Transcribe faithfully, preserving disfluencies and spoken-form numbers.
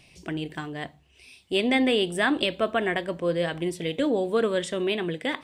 பண்ணியிருக்காங்க. எந்தெந்த எக்ஸாம் எப்பப்போ நடக்க போகுது அப்படின்னு சொல்லிட்டு ஒவ்வொரு வருஷமுமே நம்மளுக்கு